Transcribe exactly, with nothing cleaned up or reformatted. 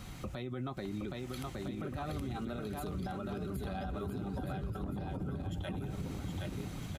పైబడిన ఒక ఇల్లు పైబడిన ఒక ఇల్లు ఇప్పటి కాలంలో మీ అందరూ తెలుసు double bedroom flat study study